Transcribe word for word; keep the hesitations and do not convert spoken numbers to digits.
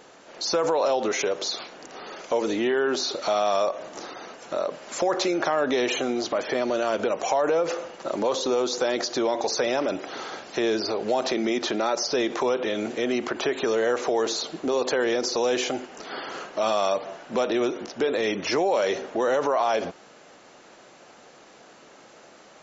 several elderships over the years. Uh, uh, fourteen congregations my family and I have been a part of. Uh, most of those thanks to Uncle Sam and his uh, wanting me to not stay put in any particular Air Force military installation. Uh, but it was, it's been a joy wherever I've